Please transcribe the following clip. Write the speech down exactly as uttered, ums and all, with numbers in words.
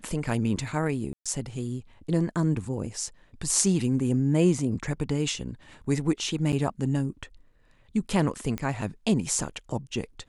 think I mean to hurry you," said he, in an under voice, perceiving the amazing trepidation with which she made up the note. "You cannot think I have any such object."